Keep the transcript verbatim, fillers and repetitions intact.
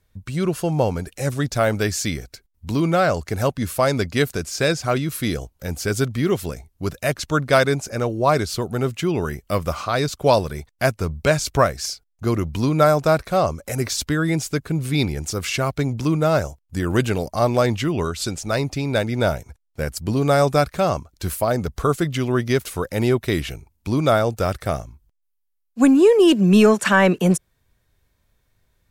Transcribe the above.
beautiful moment every time they see it. Blue Nile can help you find the gift that says how you feel and says it beautifully, with expert guidance and a wide assortment of jewelry of the highest quality at the best price. Go to Blue Nile dot com and experience the convenience of shopping Blue Nile, the original online jeweler since nineteen ninety-nine. That's Blue Nile dot com to find the perfect jewelry gift for any occasion. Blue Nile dot com. When you need mealtime inspiration,